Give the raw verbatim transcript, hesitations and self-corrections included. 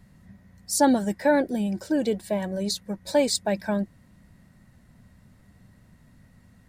Some of the currently included families were placed by Con